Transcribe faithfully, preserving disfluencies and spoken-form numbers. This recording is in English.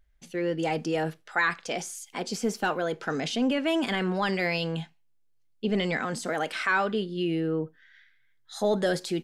through the idea of practice, it just has felt really permission giving. And I'm wondering, even in your own story, like how do you hold those two